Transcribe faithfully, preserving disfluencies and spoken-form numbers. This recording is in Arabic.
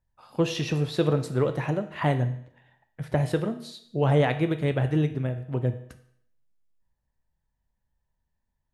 خش شوف في سيفرنس دلوقتي حالا حالا. افتحي سيفرنس وهيعجبك، هيبهدلك دماغك بجد.